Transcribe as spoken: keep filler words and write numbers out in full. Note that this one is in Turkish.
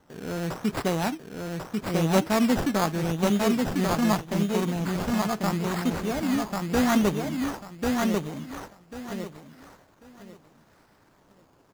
süsleyen, süsleyen, vatandaşı daha doğrusu, vatandaşı yaşam hakkını korumaya, yaşam hakkını süsleyen bir beyanda bulunmuş. Beyanda bulunmuş.